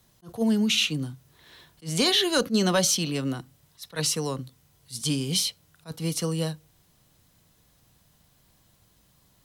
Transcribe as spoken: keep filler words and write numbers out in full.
Знакомый мужчина. «Здесь живет Нина Васильевна?» – спросил он. «Здесь», – ответил я.